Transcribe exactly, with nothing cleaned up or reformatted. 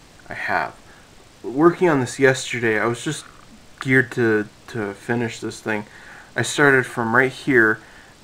I have. Working on this yesterday, I was just geared to, to finish this thing. I started from right here,